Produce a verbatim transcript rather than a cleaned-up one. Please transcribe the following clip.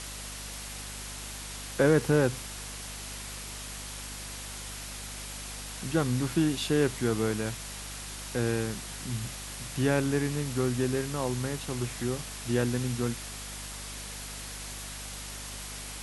Evet, evet. Hocam Luffy şey yapıyor böyle. e, Diğerlerinin gölgelerini almaya çalışıyor. Diğerlerinin göl